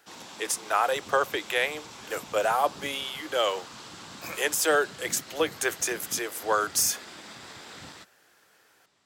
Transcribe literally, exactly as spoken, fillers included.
It's not a perfect game, no. But I'll be, you know, insert explicative words.